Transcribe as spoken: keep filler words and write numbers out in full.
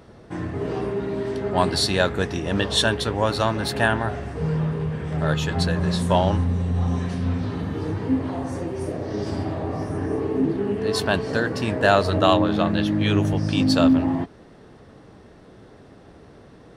Wanted to see how good the image sensor was on this camera, or I should say this phone. They spent thirteen thousand dollars on this beautiful pizza oven.